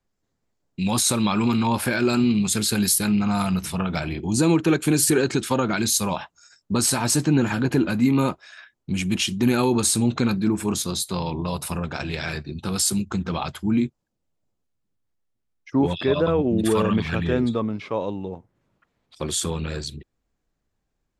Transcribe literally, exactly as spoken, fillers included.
موصل معلومه ان هو فعلا مسلسل يستاهل ان انا نتفرج عليه. وزي ما قلت لك في ناس كتير قالت لي اتفرج عليه الصراحه، بس حسيت ان الحاجات القديمه مش بتشدني قوي. بس ممكن اديله فرصه يا اسطى والله، اتفرج عليه عادي. انت بس ممكن تبعتهولي شوف كده ونتفرج ومش عليه. هتندم ان شاء الله. خلصانه يا زميلي.